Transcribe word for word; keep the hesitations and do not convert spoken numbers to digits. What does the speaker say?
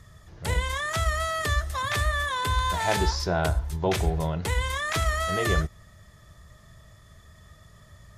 I had this uh, vocal going, and maybe I'm